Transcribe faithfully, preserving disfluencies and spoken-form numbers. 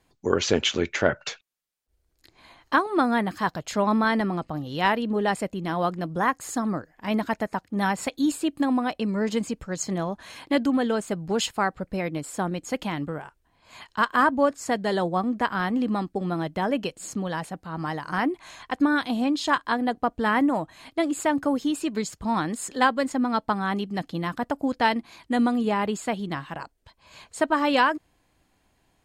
were essentially trapped. Ang mga nakakatrauma na mga pangyayari mula sa tinawag na Black Summer ay nakatatak na sa isip ng mga emergency personnel na dumalo sa Bushfire Preparedness Summit sa Canberra. Aabot sa dalawang daan limampung mga delegates mula sa pamahalaan at mga ahensya ang nagpaplano ng isang cohesive response laban sa mga panganib na kinakatakutan na mangyari sa hinaharap. Sa pahayag,